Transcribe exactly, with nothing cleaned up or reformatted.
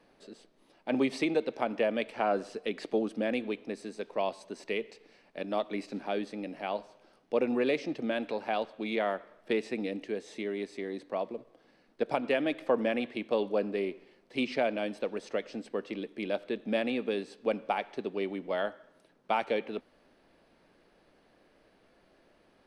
And we've seen that the pandemic has exposed many weaknesses across the state, and not least in housing and health. But in relation to mental health, we are facing into a serious, serious problem. The pandemic, for many people, when the Taoiseach announced that restrictions were to be lifted, many of us went back to the way we were, back out to the